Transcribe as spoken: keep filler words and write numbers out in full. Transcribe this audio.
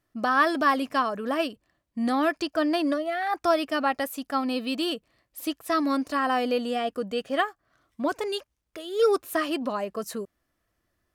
बालबालिकाहरूलाई नर्टिकन नै नयाँ तरिकाबाट सिकाउने विधि शिक्षा मन्त्रालयले ल्याएको देखेर म त निकै उत्साहित भएको छु।